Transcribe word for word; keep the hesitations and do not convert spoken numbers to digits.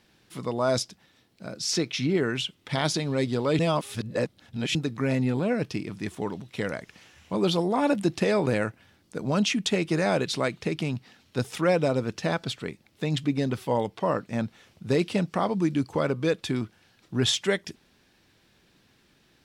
for the last uh, six years, passing regulation now for the granularity of the Affordable Care Act. Well, there's a lot of detail there that once you take it out, it's like taking the thread out of a tapestry. Things begin to fall apart, and they can probably do quite a bit to restrict